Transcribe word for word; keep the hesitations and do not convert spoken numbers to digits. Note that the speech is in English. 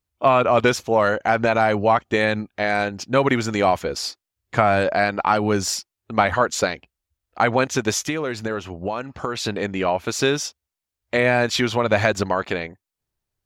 on, on this floor. And then I walked in and nobody was in the office. And I was, my heart sank. I went to the Steelers and there was one person in the offices and she was one of the heads of marketing.